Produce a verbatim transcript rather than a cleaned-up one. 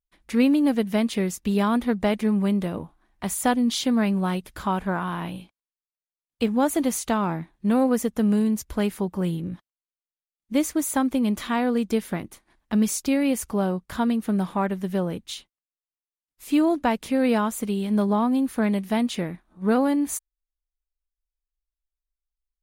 Dreaming of adventures beyond her bedroom window, a sudden shimmering light caught her eye. It wasn't a star, nor was it the moon's playful gleam. This was something entirely different, a mysterious glow coming from the heart of the village. Fueled by curiosity and the longing for an adventure, Rowan